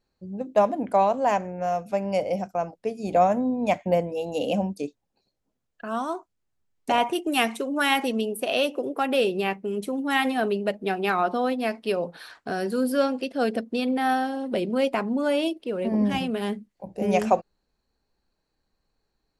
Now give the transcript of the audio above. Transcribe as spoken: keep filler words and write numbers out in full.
Lúc đó mình có làm ờ, văn nghệ hoặc là một cái gì đó nhạc nền nhẹ nhẹ không chị? Có. Bà thích nhạc Trung Hoa thì mình sẽ cũng có để nhạc Trung Hoa, nhưng mà mình bật nhỏ nhỏ thôi, nhạc kiểu ờ, du dương cái thời thập niên uh, bảy mươi tám mươi ấy, kiểu đấy Ừ. cũng hay mà. Ok, Ừ. nhạc học